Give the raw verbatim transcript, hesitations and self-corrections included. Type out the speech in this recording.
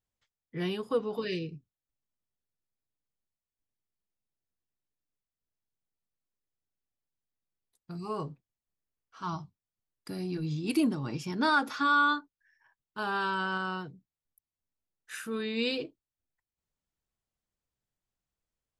人会不会？哦，好，对，有一定的危险。那它呃属于